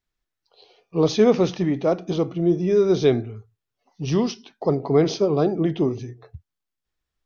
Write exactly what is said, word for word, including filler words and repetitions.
La seva festivitat és el primer dia de desembre, just quan comença l'any litúrgic.